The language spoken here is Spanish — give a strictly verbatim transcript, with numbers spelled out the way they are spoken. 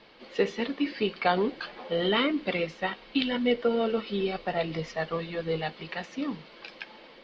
Se certifican la empresa y la metodología para el desarrollo de la aplicación.